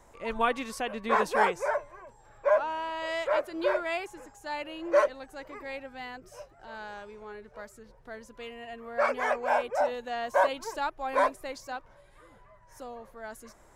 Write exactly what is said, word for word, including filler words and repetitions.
And why'd you decide to do this race? Uh, it's a new race. It's exciting. It looks like a great event. Uh, we wanted to participate in it, and we're on our way to the stage stop, Wyoming stage stop. So for us, it's